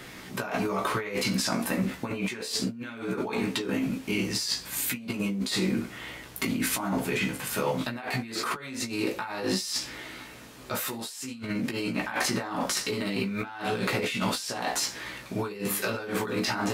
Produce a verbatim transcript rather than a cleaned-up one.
that you are creating something, when you just know that what you're doing is feeding into the final vision of the film. And that can be as crazy as a full scene being acted out in a mad location or set with a load of really talented